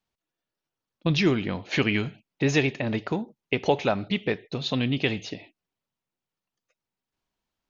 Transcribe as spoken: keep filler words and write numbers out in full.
Don Giulio, furieux, déshérite Enrico et proclame Pipetto son unique héritier.